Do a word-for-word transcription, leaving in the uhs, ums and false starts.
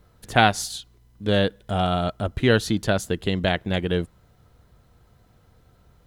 test that uh, a P R C test that came back negative.